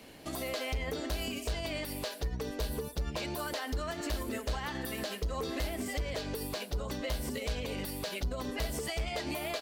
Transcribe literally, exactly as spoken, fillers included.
sereno de ser. E toda noite no meu quarto vem me entorpecer, entorpecer, entorpecer, yeah.